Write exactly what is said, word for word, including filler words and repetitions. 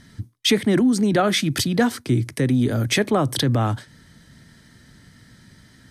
Všechny různý další přídavky, který četla třeba